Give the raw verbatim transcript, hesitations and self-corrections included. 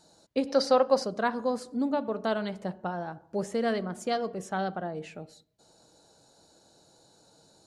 Estos orcos o trasgos nunca portaron esta espada, pues era demasiado pesada para ellos.